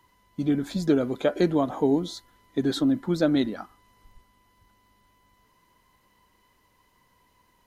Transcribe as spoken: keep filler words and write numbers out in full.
Il est le fils de l'avocat Edward Hawes et de son épouse Amelia.